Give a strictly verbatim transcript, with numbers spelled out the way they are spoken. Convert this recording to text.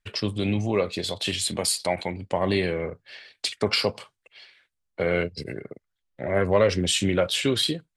quelque chose de nouveau là qui est sorti. Je sais pas si tu as entendu parler euh, TikTok Shop. Euh, je- ouais, voilà, je me suis mis là-dessus aussi.